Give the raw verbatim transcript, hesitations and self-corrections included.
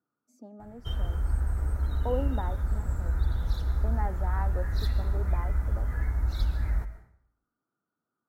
em cima nos céus, ou embaixo na terra, ou nas águas que estão debaixo da terra.